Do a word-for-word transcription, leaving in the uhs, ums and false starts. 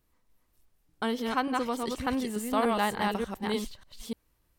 Und ich kann sowas, ich kann diese Storyline einfach nicht